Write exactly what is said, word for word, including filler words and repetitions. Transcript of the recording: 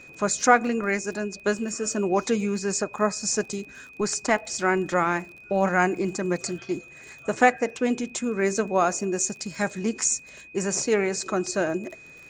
for struggling residents, businesses, and water users across the city whose taps run dry or run intermittently. The fact that twenty-two reservoirs in the city have leaks is a serious concern.